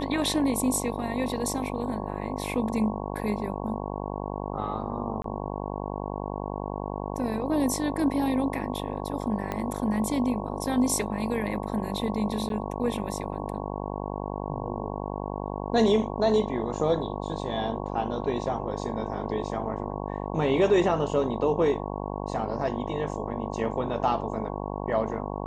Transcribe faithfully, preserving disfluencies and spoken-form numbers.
又生理性喜欢，又觉得相处得很来，说不定可以结婚啊。对，我感觉其实更偏向一种感觉，就很难很难界定吧。虽然你喜欢一个人，也不很难确定就是为什么喜欢他。那你那你比如说你之前谈的对象和现在谈的对象或者什么，每一个对象的时候，你都会想着他一定是符合你结婚的大部分的标准。